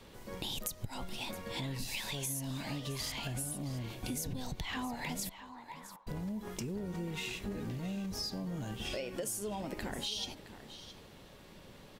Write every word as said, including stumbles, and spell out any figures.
Nate's broken, and I'm really sorry, guys. His willpower has fallen out. Don't deal with this shit, man, so much. Wait, this is the one with the car. Shit.